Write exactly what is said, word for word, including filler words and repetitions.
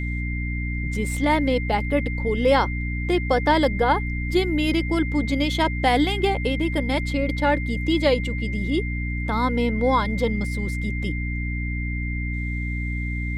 जिसलै में पैकट खोह्लेआ ते पता लग्गा जे मेरे कोल पुज्जने शा पैह्लें गै एह्दे कन्नै छेड़ छाड़ कीती जाई चुकी दी ही तां में मुहान जन मसूस कीती।